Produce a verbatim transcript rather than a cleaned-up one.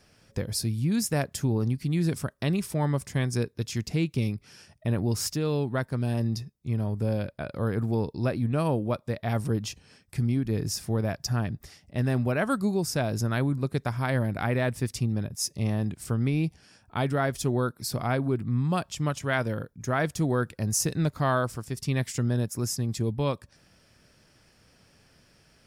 there. So use that tool, and you can use it for any form of transit that you're taking, and it will still recommend, you know, the, or it will let you know what the average commute is for that time. And then whatever Google says, and I would look at the higher end, I'd add fifteen minutes. And for me, I drive to work, so I would much, much rather drive to work and sit in the car for fifteen extra minutes listening to a book